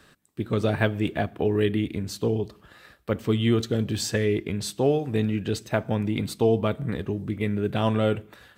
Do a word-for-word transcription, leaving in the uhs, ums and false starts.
because I have the app already installed. But for you, it's going to say install. Then you just tap on the install button. It will begin the download.